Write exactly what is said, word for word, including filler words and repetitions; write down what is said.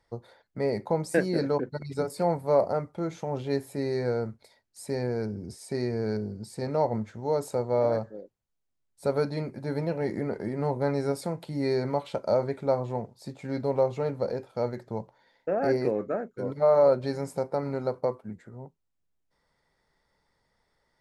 Mais comme si l'organisation va un peu changer ses, euh, ses, ses, euh, ses normes, tu vois, ça va, D'accord. ça va d'une- devenir une, une organisation qui euh, marche avec l'argent. Si tu lui donnes l'argent, il va être avec toi. Et D'accord, d'accord. là, Jason Statham ne l'a pas plus, tu vois.